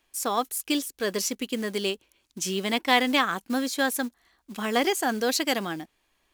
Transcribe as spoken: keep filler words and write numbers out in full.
Soft skills പ്രദർശിപ്പിക്കുന്നതിലെ ജീവനക്കാരൻറെ ആത്മവിശ്വാസം വളരെ സന്തോഷകരമാണ്.